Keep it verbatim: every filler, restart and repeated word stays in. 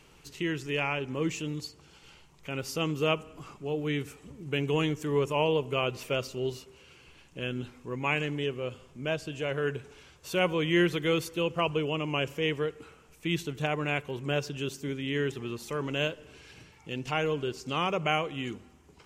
Tears of the eye, emotions, kind of sums up what we've been going through with all of God's festivals, and reminding me of a message I heard several years ago, still probably one of my favorite Feast of Tabernacles messages through the years. It was a sermonette entitled, "It's Not About You."